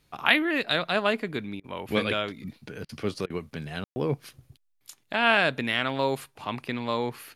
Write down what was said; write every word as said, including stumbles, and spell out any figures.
I really, I, I like a good meatloaf. What, and, like, uh, as opposed to like what banana loaf? Uh, banana loaf, pumpkin loaf.